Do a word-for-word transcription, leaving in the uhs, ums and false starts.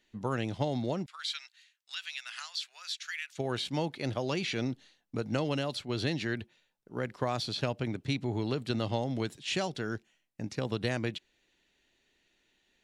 burning home. One person living in the house was treated for smoke inhalation, but no one else was injured. The Red Cross is helping the people who lived in the home with shelter until the damage